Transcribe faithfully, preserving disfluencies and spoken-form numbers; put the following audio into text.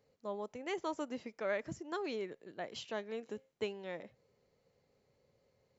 normal thing then it's not so difficult right cause now we like struggling to think right